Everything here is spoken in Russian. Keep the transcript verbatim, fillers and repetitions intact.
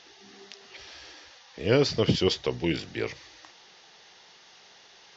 Ясно все с тобой, Сбер.